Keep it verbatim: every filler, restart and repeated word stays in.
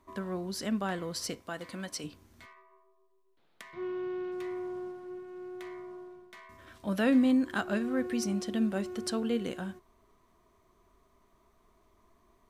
The rules and bylaws set by the committee. Although men are overrepresented in both the tauletea